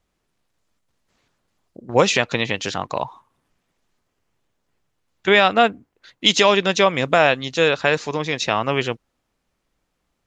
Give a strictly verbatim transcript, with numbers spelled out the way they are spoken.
我选肯定选智商高。对呀，那一教就能教明白，你这还服从性强，那为什么？